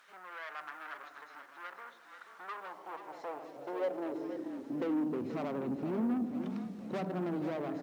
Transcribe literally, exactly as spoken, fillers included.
Viernes veinte, sábado veintiuno, cuatro novilladas.